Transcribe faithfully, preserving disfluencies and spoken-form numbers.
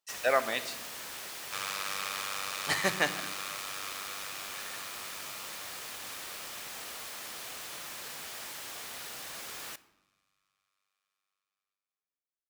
Sinceramente.